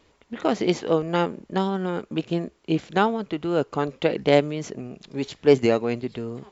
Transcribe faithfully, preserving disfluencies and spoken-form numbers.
Because it's oh now now now begin if now want to do a contract there means mm, which place they are going to do